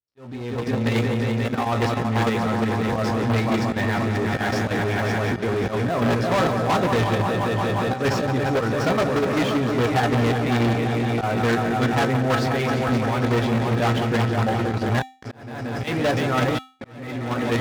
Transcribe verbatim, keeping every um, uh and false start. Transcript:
You'll be able to make in August when your days are really maybe it's going to happen to pass like really don't know. And as far as WandaVision, as I said before, some of the issues with having it be, uh, they're with having more space between WandaVision and Doctor Strange and Multiverse, and maybe that's not an issue. Maybe WandaVision